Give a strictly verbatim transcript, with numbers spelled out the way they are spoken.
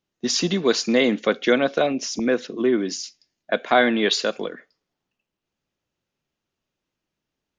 The city was named for Jonathan Smith Lewis, a pioneer settler.